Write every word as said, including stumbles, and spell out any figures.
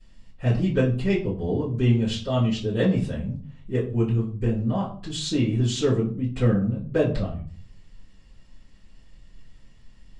Had he been capable of being astonished at anything, it would have been not to see his servant return at bedtime.